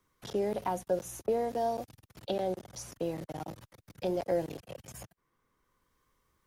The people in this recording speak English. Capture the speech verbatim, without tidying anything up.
appeared as both Spearville and Spearville in the early days.